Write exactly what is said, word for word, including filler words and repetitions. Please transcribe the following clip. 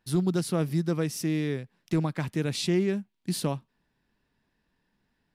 O resumo da sua vida vai ser ter uma carteira cheia e só.